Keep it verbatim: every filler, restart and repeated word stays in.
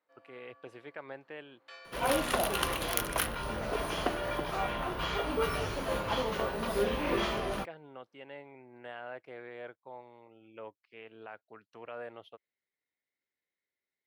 Porque específicamente el... no tienen nada que ver con lo que la cultura de nosotros